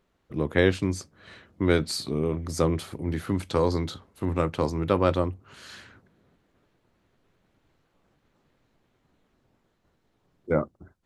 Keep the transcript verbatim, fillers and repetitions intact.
Locations mit äh, gesamt um die fünftausend, fünftausendfünfhundert Mitarbeitern. Ja.